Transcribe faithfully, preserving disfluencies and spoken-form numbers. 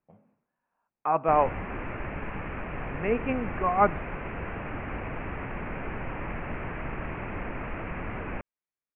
about making God's